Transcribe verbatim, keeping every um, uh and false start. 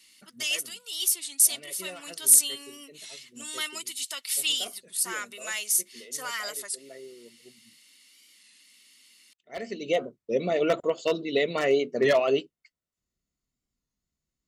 Desde o início, a gente sempre foi muito assim, não é muito de toque físico, sabe? Mas, sei lá, ela faz... عارف الإجابة، يا إما هيقول لك روح صلي، يا إما هيتريقوا عليك.